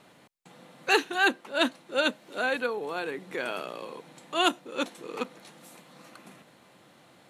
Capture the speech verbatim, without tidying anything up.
I don't want to go.